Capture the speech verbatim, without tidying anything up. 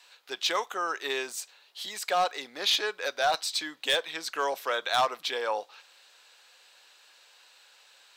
The Joker is, he's got a mission, and that's to get his girlfriend out of jail.